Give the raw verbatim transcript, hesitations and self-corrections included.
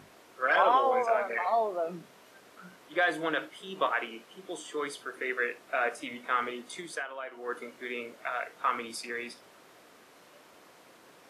Grab all ones on there. All of them. You guys won a Peabody, People's Choice for Favorite uh, T V Comedy, two satellite awards, including uh, comedy series.